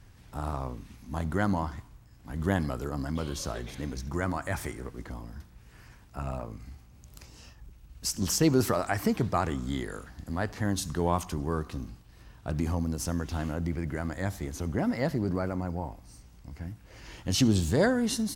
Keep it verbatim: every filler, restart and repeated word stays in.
Uh, my grandma, my grandmother on my mother's side, her name was Grandma Effie, is what we call her. Um, stayed with us for, I think, about a year. And my parents would go off to work, and I'd be home in the summertime, and I'd be with Grandma Effie. And so Grandma Effie would write on my walls, okay? And she was very sincere.